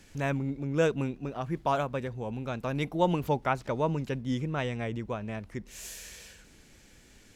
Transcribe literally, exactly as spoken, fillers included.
นายมึงมึงเลิกมึงมึงเอาพี่ป๊อตออกไปจากหัวมึงก่อนตอนนี้กูว่ามึงโฟกัสกับว่ามึงจะดีขึ้นมายังไงดีกว่าแนนคือ